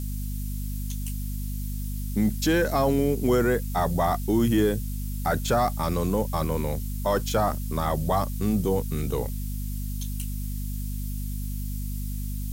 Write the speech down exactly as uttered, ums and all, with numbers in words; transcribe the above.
Ncheanwụ nwere agba uhie, acha anụnụ anụnụ, ọcha na agba ndụ ndụ.